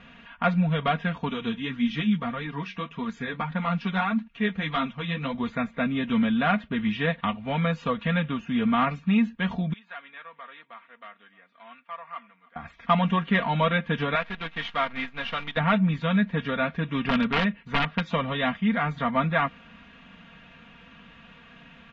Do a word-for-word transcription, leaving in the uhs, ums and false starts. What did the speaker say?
از موهبت خدادادی ویژه‌ای برای رشد و توسعه بهره‌مند شده‌اند که پیوندهای ناگسستنی دو ملت به ویژه اقوام ساکن دو سوی مرز نیز به خوبی زمینه را برای بهره برداری از آن فراهم نموده است. همانطور که آمار تجارت دو کشور نیز نشان می‌دهد میزان تجارت دو جانبه ظرف سالهای اخیر از روند